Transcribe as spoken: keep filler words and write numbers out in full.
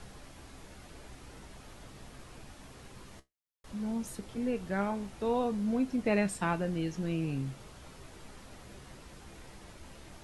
Nossa, que legal. Tô muito interessada mesmo em